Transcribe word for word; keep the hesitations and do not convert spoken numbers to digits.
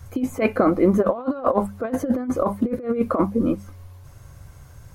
sixty-second in the order of precedence of livery companies.